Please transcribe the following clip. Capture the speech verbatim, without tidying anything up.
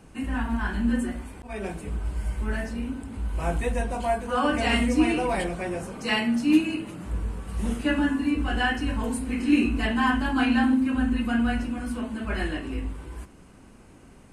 तर आम्हाला आनंदच आहे. कोणाची भारतीय जनता पार्टी व्हायला पाहिजे असं ज्यांची मुख्यमंत्री पदाची हौस पिटली त्यांना आता महिला मुख्यमंत्री बनवायची म्हणून स्वप्न पडायला लागली.